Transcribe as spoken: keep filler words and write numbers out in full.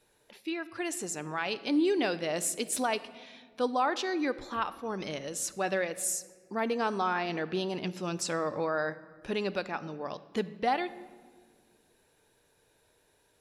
Fear of criticism, right? And you know this. It's like the larger your platform is, whether it's writing online or being an influencer or putting a book out in the world, the better